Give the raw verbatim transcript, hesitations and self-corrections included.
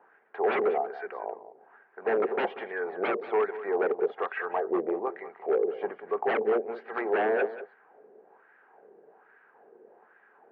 to organize it all. And then the question is, what sort of theoretical structure might we be looking for? Should it look like Newton's three laws?